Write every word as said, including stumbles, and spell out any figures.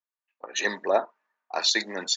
Per exemple, assignen